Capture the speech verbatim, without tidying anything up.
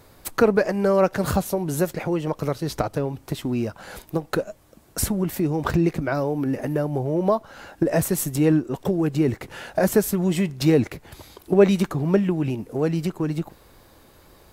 فكر بانه راه كان خاصهم بزاف د الحوايج ما قدرتيش تعطيهم حتى شويه، دونك سول فيهم، خليك معاهم لانهم هما الاساس ديال القوه ديالك، اساس الوجود ديالك. والديك هما الاولين، والديك والديك